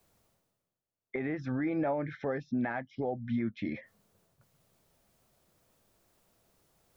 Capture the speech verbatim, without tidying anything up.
It is renowned for its natural beauty.